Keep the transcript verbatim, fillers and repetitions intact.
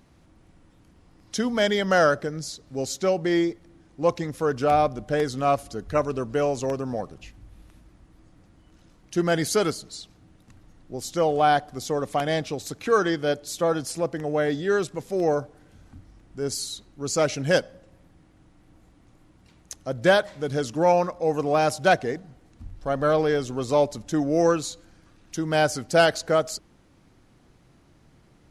Too many Americans will still be looking for a job that pays enough to cover their bills or their mortgage. Too many citizens will still lack the sort of financial security that started slipping away years before this recession hit. A debt that has grown over the last decade, primarily as a result of two wars, two massive tax cuts,